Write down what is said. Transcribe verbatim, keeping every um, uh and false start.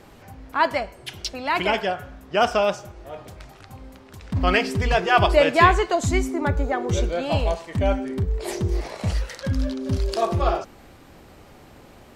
Άντε, φιλάκια. Φιλάκια. Γεια σας. Τον έχεις στείλει αδιάβαστο, έτσι. Ταιριάζει το σύστημα και για μουσική. Δεν θα φας και κάτι. Θα φας.